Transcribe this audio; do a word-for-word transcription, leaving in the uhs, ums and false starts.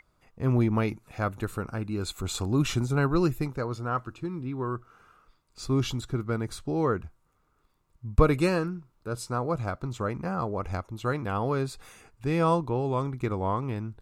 and we might have different ideas for solutions. And I really think that was an opportunity where solutions could have been explored. But again, that's not what happens right now. What happens right now is they all go along to get along, and